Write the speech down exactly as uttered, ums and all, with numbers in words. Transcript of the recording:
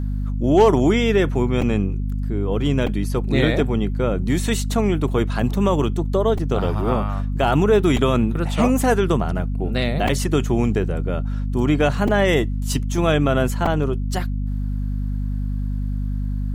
오월 오일에 보면은 그 어린이날도 있었고 네. 이럴 때 보니까 뉴스 시청률도 거의 반토막으로 뚝 떨어지더라고요. 아. 그러니까 아무래도 이런 그렇죠. 행사들도 많았고 네. 날씨도 좋은 데다가 또 우리가 하나에 집중할 만한 사안으로 쫙